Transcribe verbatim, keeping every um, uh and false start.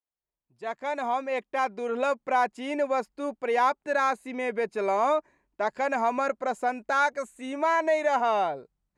जखन हम एकटा दुर्लभ प्राचीन वस्तु पर्याप्त राशिमे बेचलहुँ तखन हमर प्रसन्नताक सीमा नहि रहल।